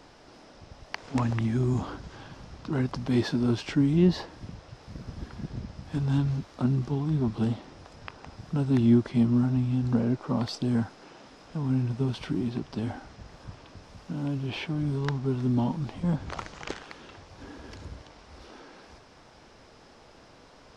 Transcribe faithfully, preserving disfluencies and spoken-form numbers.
One U right at the base of those trees. And then, unbelievably, another U came running in right across there and went into those trees up there. And I'll just show you a little bit of the mountain here.